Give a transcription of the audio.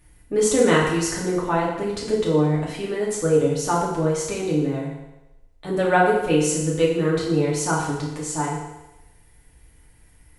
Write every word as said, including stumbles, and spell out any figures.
Mister Matthews, coming quietly to the door a few minutes later, saw the boy standing there, and the rugged face of the big mountaineer softened at the sight.